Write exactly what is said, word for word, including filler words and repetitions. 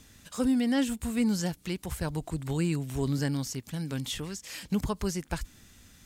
Remue Ménage, vous pouvez nous appeler pour faire beaucoup de bruit ou pour nous annoncer plein de bonnes choses, nous proposer de partager